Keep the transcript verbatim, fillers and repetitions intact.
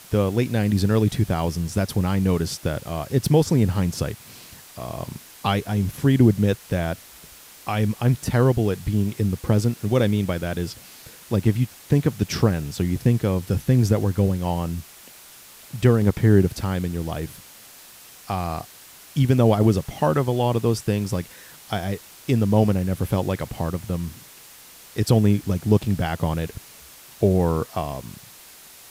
the late nineties and early two thousands, that's when I noticed that uh, it's mostly in hindsight. Um, I, I'm free to admit that I'm I'm terrible at being in the present. And what I mean by that is, like, if you think of the trends or you think of the things that were going on during a period of time in your life, uh, even though I was a part of a lot of those things, like I, I in the moment, I never felt like a part of them. It's only like looking back on it or um,